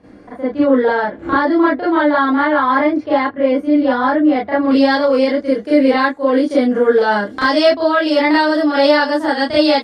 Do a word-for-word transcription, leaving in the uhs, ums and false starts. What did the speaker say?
அசத்தியுள்ளார். அது மட்டுமல்லாமல் orange cap ரேஸில் யாரும் எட்ட முடியாத உயரத்திற்கு விராட் கோலி சென்றுள்ளார். அதே போல் இரண்டாவது முறையாக சதத்தை